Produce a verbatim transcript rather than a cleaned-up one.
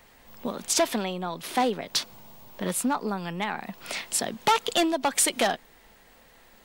Well, it's definitely an old favourite, but it's not long or narrow, so back in the box it goes.